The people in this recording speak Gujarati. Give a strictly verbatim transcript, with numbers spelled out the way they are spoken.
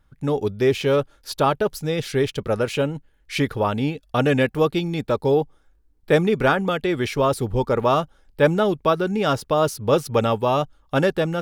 નો ઉદ્દેશ્ય સ્ટાર્ટઅપ્સને શ્રેષ્ઠ પ્રદર્શન, શીખવાની અને નેટવર્કિંગની તકો, તેમની બ્રાન્ડ માટે વિશ્વાસ ઊભો કરવા, તેમના ઉત્પાદનની આસપાસ બઝ બનાવવા અને તેમના